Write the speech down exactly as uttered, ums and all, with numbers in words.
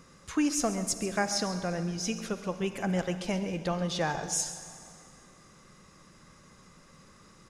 puis son inspiration dans la musique folklorique américaine et dans le jazz.